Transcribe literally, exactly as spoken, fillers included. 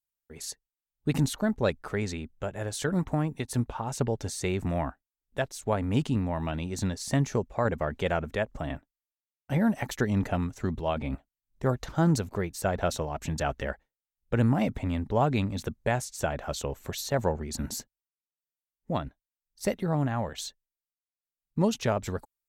We can scrimp like crazy, but at a certain point, it's impossible to save more. That's why making more money is an essential part of our get-out-of-debt plan. I earn extra income through blogging. There are tons of great side hustle options out there, but in my opinion, blogging is the best side hustle for several reasons. One, set your own hours. Most jobs require